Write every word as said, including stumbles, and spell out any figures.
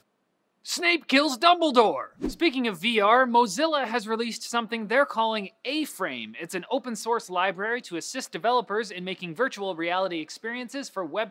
Snape kills Dumbledore! Speaking of V R, Mozilla has released something they're calling A-Frame. It's an open source library to assist developers in making virtual reality experiences for web